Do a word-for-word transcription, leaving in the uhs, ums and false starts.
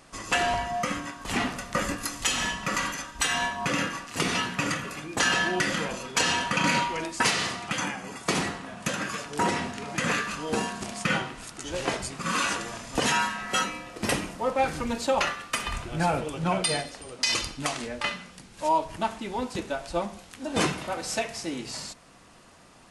What about from the top? No, no not yet. Not yet. Oh, Matthew wanted that, Tom. That was sexies.